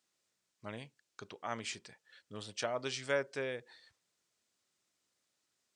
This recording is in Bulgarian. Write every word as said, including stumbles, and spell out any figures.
Нали? Като амишите. Не означава да живеете